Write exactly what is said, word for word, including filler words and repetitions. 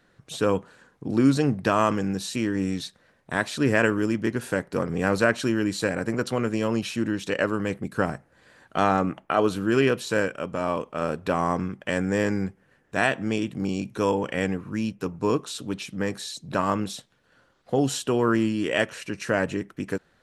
So losing Dom in the series actually had a really big effect on me. I was actually really sad. I think that's one of the only shooters to ever make me cry. Um, I was really upset about uh, Dom, and then that made me go and read the books, which makes Dom's whole story extra tragic because